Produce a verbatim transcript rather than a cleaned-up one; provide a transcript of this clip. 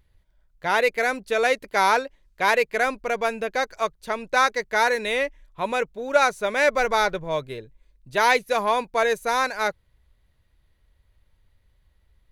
कार्यक्रम चलैत काल कार्यक्रम प्रबंधकक अक्षमताक कारणेँ हमर पूरा समय बर्बाद भऽ गेल जाहिसँ हम परेशान आ